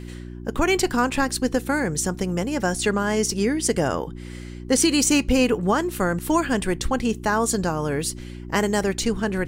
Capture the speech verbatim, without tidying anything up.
according to contracts with the firm, something many of us surmised years ago. The C D C paid one firm four hundred twenty thousand dollars and another two hundred